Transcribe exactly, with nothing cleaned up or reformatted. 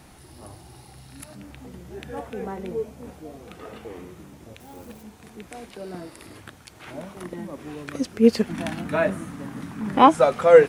It's beautiful. Guys, huh? This is our curry.